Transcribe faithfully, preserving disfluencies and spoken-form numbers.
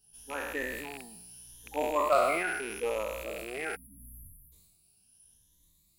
vai ter um comportamento da, da doença